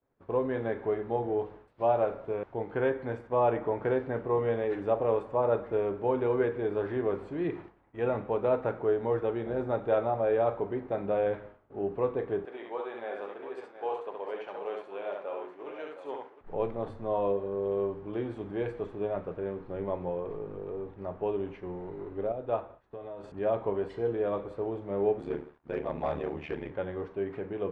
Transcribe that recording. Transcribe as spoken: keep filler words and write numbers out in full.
promjene koji mogu stvarati konkretne stvari, konkretne promjene i zapravo stvarati bolje uvjete za život svih. Jedan podatak koji možda vi ne znate, a nama je jako bitan, da je u protekle tri godine za trideset posto povećan broj studenata u Đurđevcu, odnosno blizu dvjesto studenata trenutno imamo na području grada, što nas jako veseli, jer ako se uzme u obzir da ima manje učenika nego što ih je bilo